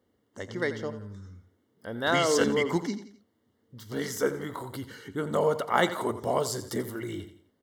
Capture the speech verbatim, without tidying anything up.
Thank you, Rachel. And now please send me a cookie. Please send me a cookie. You know what? I could positively